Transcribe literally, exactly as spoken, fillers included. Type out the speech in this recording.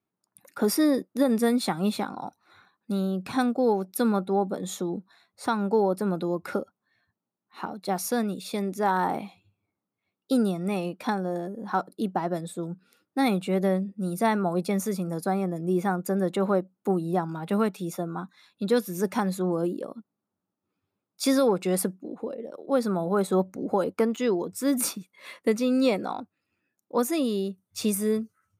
可是认真想一想哦，你看过这么多本书，上过这么多课，好，假设你现在一年内看了好一百本书，那你觉得你在某一件事情的专业能力上真的就会不一样吗？就会提升吗？你就只是看书而已哦。其实我觉得是不会的。为什么我会说不会？根据我自己的经验哦，我自己其实